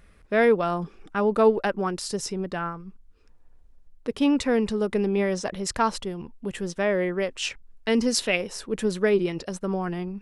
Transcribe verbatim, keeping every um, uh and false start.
Very well, I will go at once to see Madame. The king turned to look in the mirrors at his costume, which was very rich, and his face, which was radiant as the morning.